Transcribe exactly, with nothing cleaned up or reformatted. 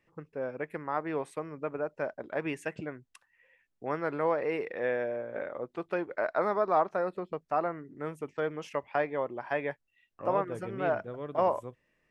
كنت راكب معاه بيوصلنا ده، بدأت ألاقيه بيسكلم. وانا اللي هو ايه، آه قلت له طيب، آه، انا بقى اللي عرضت عليه، قلت له طب تعالى ننزل طيب نشرب حاجه ولا حاجه. اه طبعا ده جميل نزلنا. ده برضه اه بالظبط.